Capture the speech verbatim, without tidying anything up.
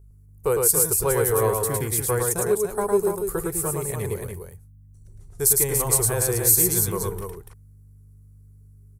But since the players are all two D sprites, that would probably look pretty funny anyway. This game also has a season mode.